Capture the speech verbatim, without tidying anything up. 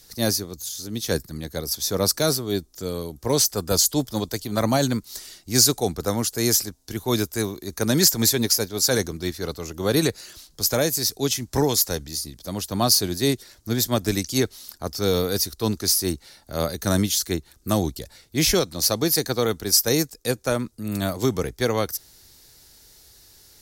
Князев вот замечательно, мне кажется, все рассказывает, просто, доступно, вот таким нормальным языком. Потому что если приходят экономисты, мы сегодня, кстати, вот с Олегом до эфира тоже говорили, постарайтесь очень просто объяснить, потому что масса людей, ну, весьма далеки от этих тонкостей экономической науки. Еще одно событие, которое предстоит, это выборы первого октября.